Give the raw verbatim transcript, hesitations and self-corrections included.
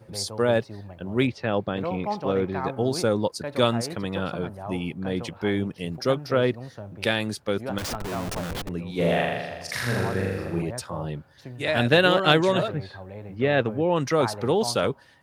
spread and retail banking exploded. Also, lots of guns coming out of the major boom in drug trade, gangs, both domestically and internationally. Yeah, it's kind of a weird time. Yeah, and then, ironically, yeah, the war on drugs, but also